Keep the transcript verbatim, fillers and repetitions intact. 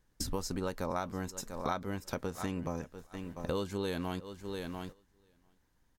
It's supposed to be like a labyrinth, like a labyrinth type of thing, but it was really annoying. It was really annoying.